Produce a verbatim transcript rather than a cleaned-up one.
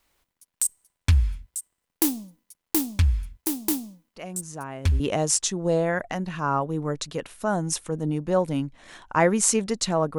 Anxiety as to where and how we were to get funds for the new building, I received a telegram